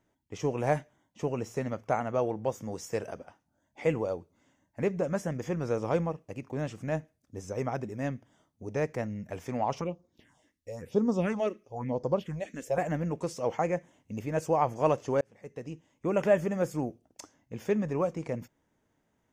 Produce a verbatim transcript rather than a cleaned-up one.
لشغلها، شغل السينما بتاعنا بقى والبصم والسرقه بقى. حلو قوي. هنبدا مثلا بفيلم زي زهايمر، اكيد كلنا شفناه، للزعيم عادل امام، وده كان ألفين وعشرة. آه، فيلم زهايمر هو ما يعتبرش ان احنا سرقنا منه قصه او حاجه، ان في ناس واقعه في غلط شويه في الحته دي، يقول لك لا الفيلم مسروق. الفيلم دلوقتي كان